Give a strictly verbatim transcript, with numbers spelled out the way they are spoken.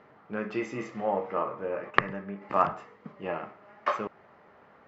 you know J C is more about the academic part ya so